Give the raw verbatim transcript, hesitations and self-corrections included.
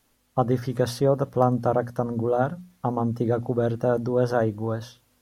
Edificació de planta rectangular amb antiga coberta a dues aigües.